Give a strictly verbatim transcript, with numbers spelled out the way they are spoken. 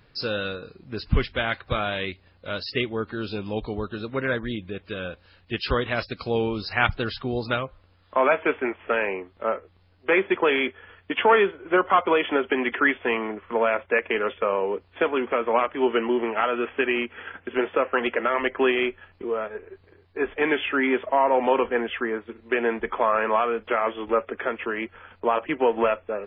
uh, this pushback by uh, state workers and local workers. What did I read? That uh, Detroit has to close half their schools now? Oh, that's just insane. Uh, basically, Detroit, is, their population has been decreasing for the last decade or so, simply because a lot of people have been moving out of the city. It's been suffering economically. Uh, its industry, its automotive industry has been in decline. A lot of the jobs have left the country. A lot of people have left uh,